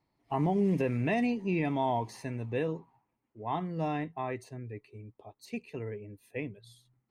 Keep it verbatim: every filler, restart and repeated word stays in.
Among the many earmarks in the bill, one line item became particularly infamous.